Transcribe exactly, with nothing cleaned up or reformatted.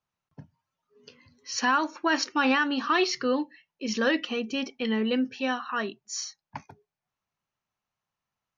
Southwest Miami High School is located in Olympia Heights.